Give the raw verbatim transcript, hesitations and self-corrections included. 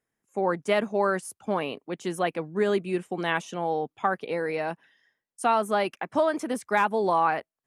for Dead Horse Point, which is like a really beautiful national park area. So I was like, I pull into this gravel lot